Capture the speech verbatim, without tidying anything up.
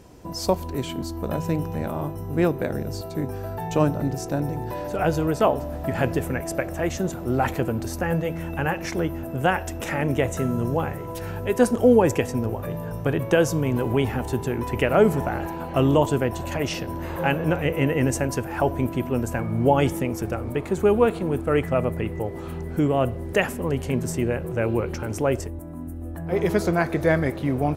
Soft issues, but I think they are real barriers to joint understanding. So as a result, you have different expectations, lack of understanding, and actually that can get in the way. It doesn't always get in the way, but it does mean that we have to do, to get over that, a lot of education, and in, in a sense of helping people understand why things are done, because we're working with very clever people who are definitely keen to see their, their work translated. If as an academic you want